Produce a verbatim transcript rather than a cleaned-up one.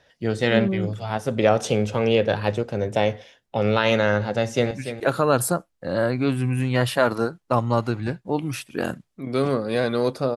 有些人，比如说嗯，他是比较轻创业的，他就可能在 online 啊，他在线müzik线，yakalarsam e, gözümüzün yaşardı, damladı bile olmuştur yani. değil mi? Yani o ta